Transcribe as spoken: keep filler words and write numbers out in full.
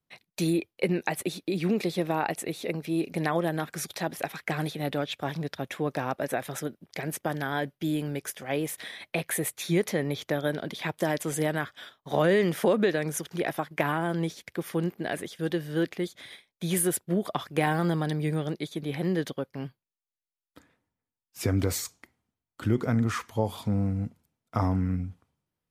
die, in, als ich Jugendliche war, als ich irgendwie genau danach gesucht habe, es einfach gar nicht in der deutschsprachigen Literatur gab. Also einfach so ganz banal, Being Mixed Race existierte nicht darin. Und ich habe da halt so sehr nach Rollen, Vorbildern gesucht und die einfach gar nicht gefunden. Also ich würde wirklich dieses Buch auch gerne meinem jüngeren Ich in die Hände drücken. Sie haben das Glück angesprochen, ähm,